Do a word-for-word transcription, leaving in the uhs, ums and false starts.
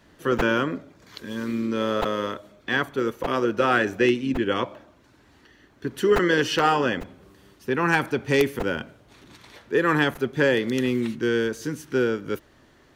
for them, and uh, after the father dies, they eat it up. Peturim mishalem, so they don't have to pay for that. They don't have to pay, meaning the since the the